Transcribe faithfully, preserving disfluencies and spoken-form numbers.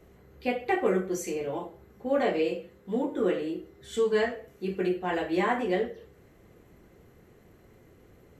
கெட்ட கொழுப்பு சேரும். கூடவே மூட்டு வலி, சுகர், இப்படி பல வியாதிகள்